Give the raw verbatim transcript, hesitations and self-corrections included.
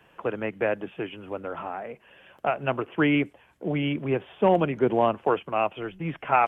to make bad decisions when they're high. Uh, number three, we, we have so many good law enforcement officers. These cops